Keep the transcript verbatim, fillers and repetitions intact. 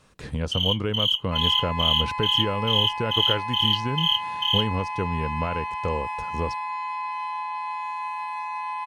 Ja som Ondrej Macko a dneska máme špeciálneho hostia ako každý týždeň. Mojím hostom je Marek Tóth zo